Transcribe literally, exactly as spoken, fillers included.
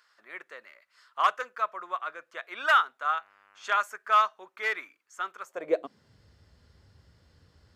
ನೀಡ್ತೇನೆ, ಆತಂಕ ಪಡುವ ಅಗತ್ಯ ಇಲ್ಲ ಅಂತ ಶಾಸಕ ಹುಕ್ಕೇರಿ ಸಂತ್ರಸ್ತರಿಗೆ